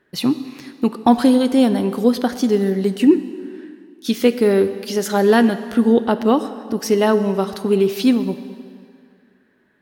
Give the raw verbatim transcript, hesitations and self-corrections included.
Donc en priorité, on a une grosse partie de légumes qui fait que, que ça sera là notre plus gros apport. Donc c'est là où on va retrouver les fibres.